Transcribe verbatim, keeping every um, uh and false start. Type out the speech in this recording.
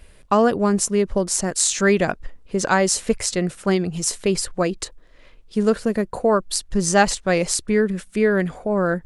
All at once Leopold sat straight up, his eyes fixed and flaming, his face white. He looked like a corpse possessed by a spirit of fear and horror.